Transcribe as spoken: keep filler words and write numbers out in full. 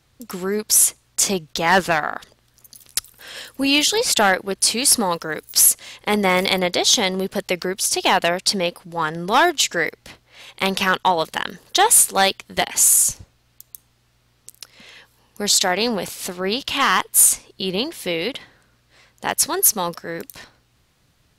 groups together. We usually start with two small groups, and then in addition we put the groups together to make one large group and count all of them, just like this. We're starting with three cats eating food. That's one small group.